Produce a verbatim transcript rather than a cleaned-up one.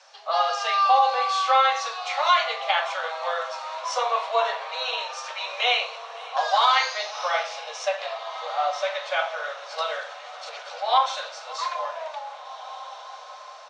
Uh, Saint Paul makes strides in trying to capture in words some of what it means to be made alive in Christ in the second, uh, second chapter of his letter to the Colossians this morning.